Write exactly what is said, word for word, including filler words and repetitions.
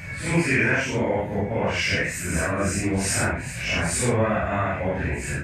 S obzirom na što oko pola šest zalazimo u sat časova, a od trideset